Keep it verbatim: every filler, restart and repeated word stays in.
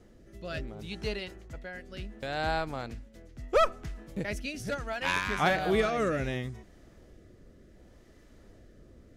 but yeah, you didn't apparently. Yeah, man. Guys, can you start running? I, uh, we are running.